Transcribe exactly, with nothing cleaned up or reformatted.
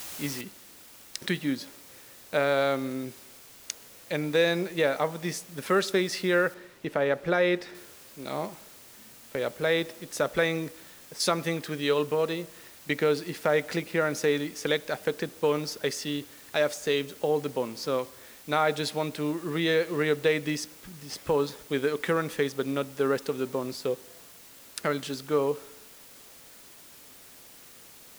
easy to use. Um, and then, yeah, of this, the first phase here, if I apply it, no, if I apply it, it's applying something to the whole body, because if I click here and say select affected bones, I see I have saved all the bones. So now I just want to re re-update this, this pose with the current phase, but not the rest of the bones. So I will just go